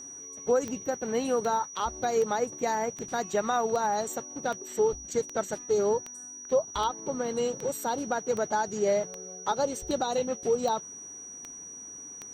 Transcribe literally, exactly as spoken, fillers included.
कोई दिक्कत नहीं होगा। आपका ई एम आई क्या है, कितना जमा हुआ है, सब कुछ आप सोच चेक कर सकते हो। तो आपको मैंने वो सारी बातें बता दी है। अगर इसके बारे में कोई आप